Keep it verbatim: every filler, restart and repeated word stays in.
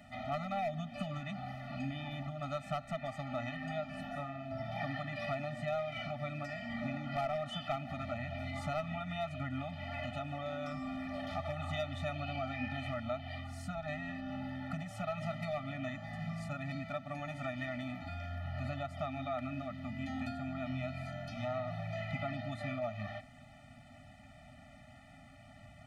माझं नाव अवधूत चौधरी, मी दोन हजार सातचा पासआउट आहे. मी आज कंपनीत फायनान्स या प्रोफाईलमध्ये गेली बारा वर्ष काम करत आहे. सरांमुळे मी आज घडलो, त्याच्यामुळं अकाउंट्स या विषयामध्ये माझा इंटरेस्ट वाढला. सर हे कधीच सरांसारखे वागले नाहीत. सर हे मित्राप्रमाणेच राहिले आणि त्याचा जास्त आम्हाला आनंद वाटतो की त्यांच्यामुळे आम्ही आज या ठिकाणी पोचलेलो आहे.